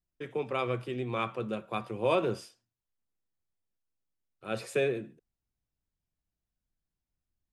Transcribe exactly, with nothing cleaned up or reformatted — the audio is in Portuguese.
Você comprava aquele mapa da quatro rodas, acho que você.